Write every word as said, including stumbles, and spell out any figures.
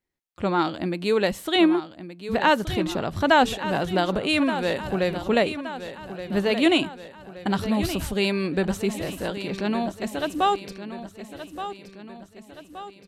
כלומר, הם הגיעו ל-עשרים, ואז התחיל שלב חדש, ואז ל-ארבעים, וכו' וכו'. וזה הגיוני. אנחנו סופרים בבסיס עשר, כי יש לנו עשר אצבעות.